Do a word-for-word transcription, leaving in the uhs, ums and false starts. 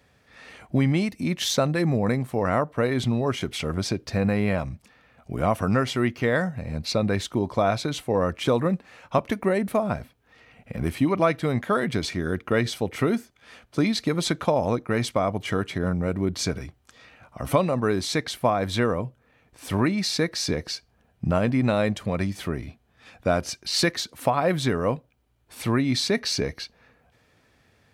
We meet each Sunday morning for our praise and worship service at ten a.m. We offer nursery care and Sunday school classes for our children up to grade five. And if you would like to encourage us here at Graceful Truth, please give us a call at Grace Bible Church here in Redwood City. Our phone number is six five zero, three six six, nine nine two three. That's six five zero, three six six,